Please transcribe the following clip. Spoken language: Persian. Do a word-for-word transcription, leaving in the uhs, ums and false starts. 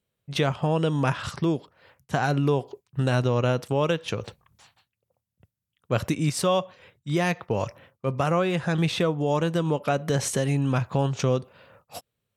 جهان مخلوق تعلق ندارد وارد شد. وقتی عیسی یک بار و برای همیشه وارد مقدس ترین مکان شد،